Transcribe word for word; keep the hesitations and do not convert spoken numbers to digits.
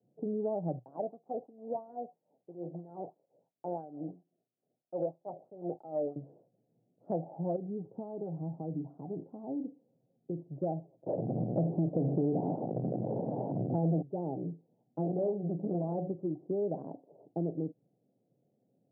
Can you all how bad of a person you are? It is not um, a reflection of how hard you've tried or how hard you haven't tried. It's just a piece of data. And again, I know you can logically hear that, and it makes